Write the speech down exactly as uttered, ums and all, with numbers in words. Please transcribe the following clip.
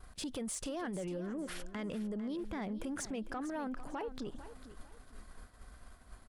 She can stay under your roof, and in the meantime, things may come round quietly.